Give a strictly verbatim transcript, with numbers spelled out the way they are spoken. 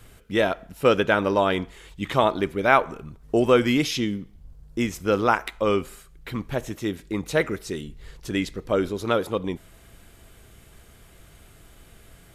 yeah, further down the line, you can't live without them. Although the issue is the lack of competitive integrity to these proposals. I know it's not an